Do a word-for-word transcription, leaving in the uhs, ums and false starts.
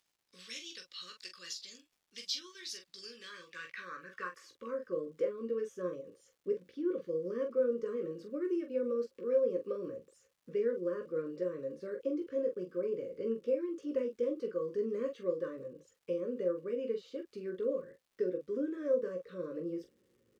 Ready to pop the question? The jewelers at Blue Nile dot com have got sparkle down to a science, with beautiful lab-grown diamonds worthy of your most brilliant moments. Their lab-grown diamonds are independently graded and guaranteed identical to natural diamonds, and they're ready to ship to your door. Go to Blue Nile dot com and use